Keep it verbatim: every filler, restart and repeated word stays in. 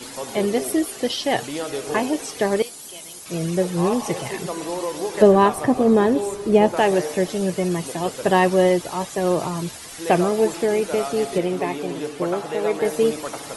And this is the shift. I have started getting in the rooms again. The last couple of months, yes, I was searching within myself, but I was also, um, summer was very busy, getting back into school was very busy.